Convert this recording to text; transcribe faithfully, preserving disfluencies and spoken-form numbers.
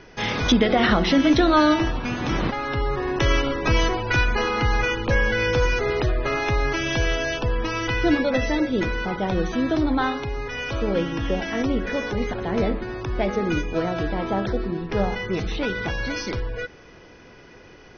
记得带好身份证哦。这么多的商品，大家有心动了吗？作为一个安利科普小达人，在这里我要给大家科普一个免税小知识。